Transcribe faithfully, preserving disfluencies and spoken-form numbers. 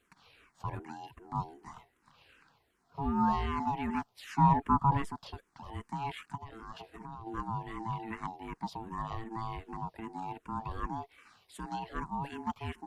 for å bli mann. Og når jeg vet selv på hvordan jeg så takler dette her, så kan jeg jo ikke være en veldig heldig episode her med noen dyr på veien, så vi har også invitert